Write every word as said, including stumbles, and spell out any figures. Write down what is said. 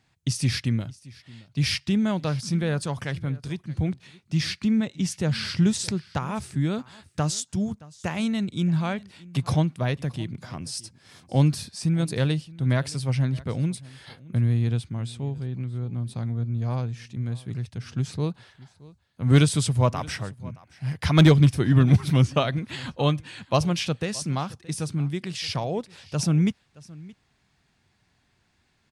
ist die Stimme. Die Stimme, und da sind wir jetzt auch gleich beim dritten Punkt, die Stimme ist der Schlüssel dafür, dass du deinen Inhalt gekonnt weitergeben kannst. Und sind wir uns ehrlich, du merkst das wahrscheinlich bei uns, wenn wir jedes Mal so reden würden und sagen würden, ja, die Stimme ist wirklich der Schlüssel, dann würdest du sofort abschalten. Kann man dir auch nicht verübeln, muss man sagen. Und was man stattdessen macht, ist, dass man wirklich schaut, dass man mit